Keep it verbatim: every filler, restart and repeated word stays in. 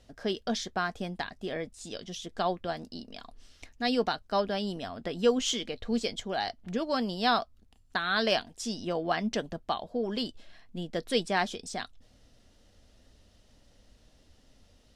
可以二十八天打第二剂哦，就是高端疫苗。那又把高端疫苗的优势给凸显出来。如果你要打两剂有完整的保护力，你的最佳选项